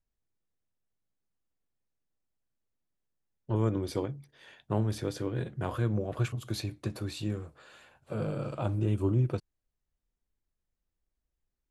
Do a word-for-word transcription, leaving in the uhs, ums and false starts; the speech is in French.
Ouais, ouais, non, mais c'est vrai. Non, mais c'est vrai, c'est vrai. Mais après, bon, après, je pense que c'est peut-être aussi euh, euh, amené à évoluer